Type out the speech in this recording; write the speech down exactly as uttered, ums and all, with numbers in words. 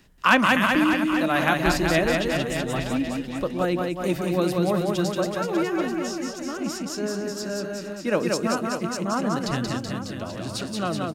I'm happy, I'm happy that I have this advantage, and it's lucky, but like, like if it was more than just like, oh yeah, it's, it's nice, it's a, it's a, you know, it's not, it's not in the ten, ten, ten dollars, it's certainly not